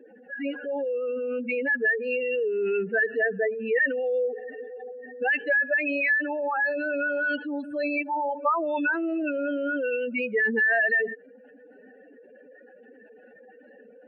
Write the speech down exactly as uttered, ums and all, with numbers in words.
بنبأ فتبينوا فتبينوا أن تصيبوا قوما بجهالة